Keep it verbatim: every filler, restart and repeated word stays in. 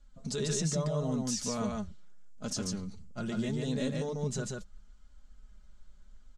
zuerst gegangen und zwar also, also alle Legenden in Edmonton